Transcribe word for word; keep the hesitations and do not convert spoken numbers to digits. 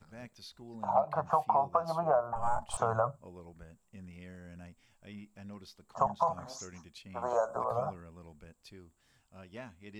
back to school and you can feel that sort of bounce a little bit in the air, and I, I, I noticed the corn stalks starting to change the color a little bit too. Uh, yeah, it is.